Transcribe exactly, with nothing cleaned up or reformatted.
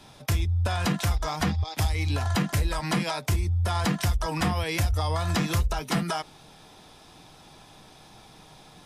Tita chaca, baila, es la amiga tita chaca, una bellaca bandidota que anda